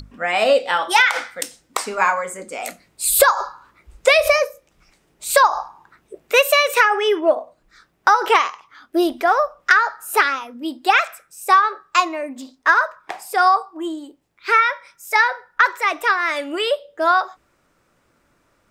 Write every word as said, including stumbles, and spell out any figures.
right? Outside yeah. for two hours a day. So, this is, so, this is how we roll. Okay, we go outside, we get some energy up, so we have some outside time. We go